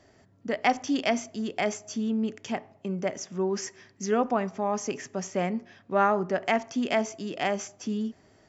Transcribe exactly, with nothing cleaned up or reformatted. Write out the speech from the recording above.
The F T S E S T Mid Cap Index rose zero point four six percent while the F T S E S T